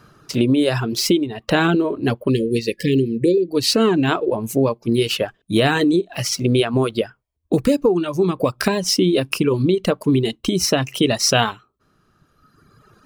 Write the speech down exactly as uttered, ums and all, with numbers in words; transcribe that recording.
asilimia hamsini na tano na kuna uwezekano mdogo sana wa mvua kunyesha, yaani asilimia moja. Upepo unavuma kwa kasi ya kilomita kumi na tisa kila saa.